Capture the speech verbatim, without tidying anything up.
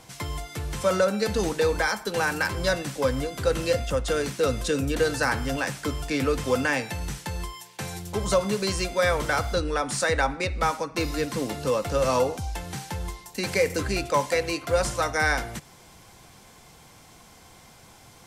Phần lớn game thủ đều đã từng là nạn nhân của những cơn nghiện trò chơi tưởng chừng như đơn giản nhưng lại cực kỳ lôi cuốn này. Cũng giống như Biziwell đã từng làm say đắm biết bao con tim game thủ thuở thơ ấu, thì kể từ khi có Candy Crush Saga,